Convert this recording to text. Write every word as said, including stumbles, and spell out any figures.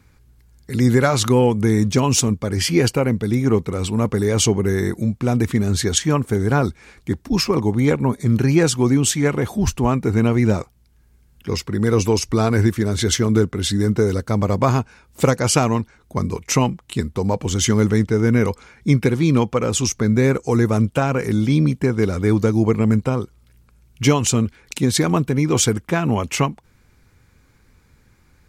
El liderazgo de Johnson parecía estar en peligro tras una pelea sobre un plan de financiación federal que puso al gobierno en riesgo de un cierre justo antes de Navidad. Los primeros dos planes de financiación del presidente de la Cámara Baja fracasaron cuando Trump, quien toma posesión el veinte de enero, intervino para suspender o levantar el límite de la deuda gubernamental. Johnson, quien se ha mantenido cercano a Trump,